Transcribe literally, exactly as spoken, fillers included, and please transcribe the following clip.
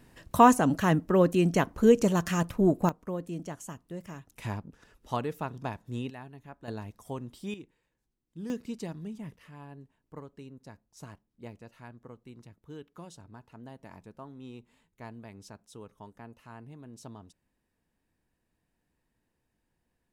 ข้อสำคัญโปรตีนจากพืชจะราคาถูกกว่าโปรตีนจากสัตว์ด้วยค่ะครับพอได้ฟังแบบนี้แล้วนะครับหลายๆคนที่เลือกที่จะไม่อยากทานโปรตีนจากสัตว์อยากจะทานโปรตีนจากพืชก็สามารถทำได้แต่อาจจะต้องมีการแบ่งสัดส่วนของการทานให้มันสม่ำ